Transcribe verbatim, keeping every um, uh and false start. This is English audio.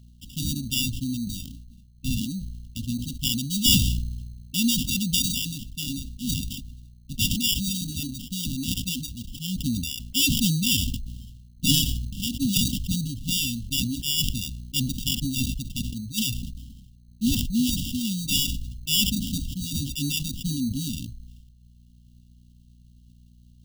created by a human being. And I think it's part of the life. Almost everybody on this planet is. But that's not really what we're saying, and that's not what we're talking about. Also note that copyrights can be held by the author and the copyrights protected work. If we assume that authorship created another human being,